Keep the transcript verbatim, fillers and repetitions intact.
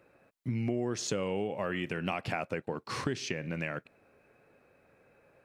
more so are either not Catholic or Christian than they are